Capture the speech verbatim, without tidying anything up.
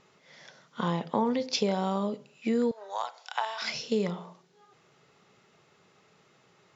I only tell you what I hear.